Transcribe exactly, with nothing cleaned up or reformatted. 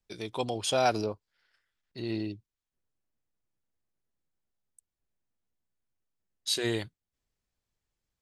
de cómo usarlo. Y sí,